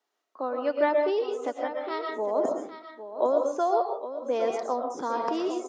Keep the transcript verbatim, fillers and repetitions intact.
Choreography second hand was also based on Satie's